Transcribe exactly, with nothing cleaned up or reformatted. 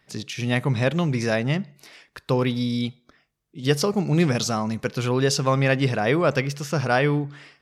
čiže nejakom hernom dizajne, ktorý je celkom univerzálny, pretože ľudia sa veľmi radi hrajú a takisto sa hrajú